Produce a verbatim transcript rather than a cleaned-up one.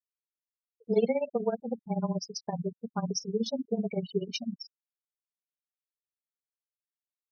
Later, the work of the panel was suspended to find a solution through negotiations.